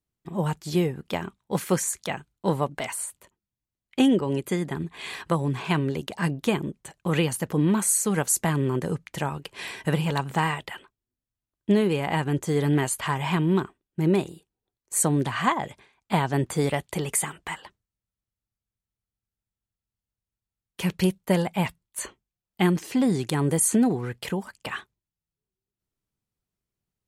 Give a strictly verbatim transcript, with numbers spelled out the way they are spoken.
och att ljuga och fuska och vara bäst. En gång i tiden var hon hemlig agent och reste på massor av spännande uppdrag över hela världen. Nu är äventyren mest här hemma med mig, som det här äventyret till exempel. Kapitel ett. En flygande snorkråka.